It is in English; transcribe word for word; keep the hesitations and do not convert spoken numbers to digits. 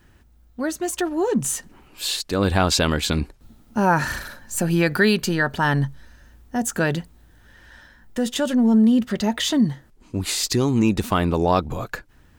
Where's Mister Woods? Still at House Emerson. Ah, so he agreed to your plan. That's good. Those children will need protection. We still need to find the logbook.